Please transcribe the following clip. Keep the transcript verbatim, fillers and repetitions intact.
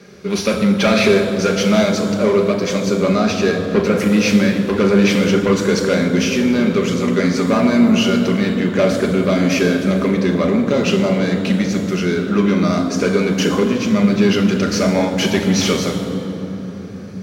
W ostatnim czasie, zaczynając od Euro dwa tysiące dwanaście, potrafiliśmy i pokazaliśmy, że Polska jest krajem gościnnym, dobrze zorganizowanym, że turnieje piłkarskie odbywają się w znakomitych warunkach, że mamy kibiców, którzy lubią na stadiony przychodzić i mam nadzieję, że będzie tak samo przy tych mistrzostwach.